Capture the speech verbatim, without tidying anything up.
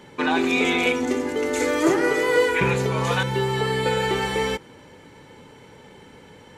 Lagi virus corona